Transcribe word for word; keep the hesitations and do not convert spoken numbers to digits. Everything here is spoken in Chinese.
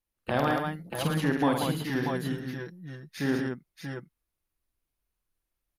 台湾清治末期至日治